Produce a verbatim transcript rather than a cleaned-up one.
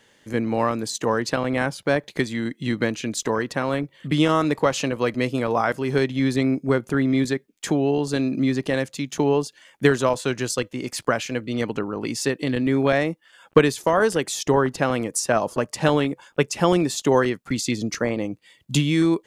even more on the storytelling aspect, because you you mentioned storytelling beyond the question of like making a livelihood using Web three music tools and music N F T tools. There's also just like the expression of being able to release it in a new way. But as far as like storytelling itself, like telling like telling the story of preseason training, do you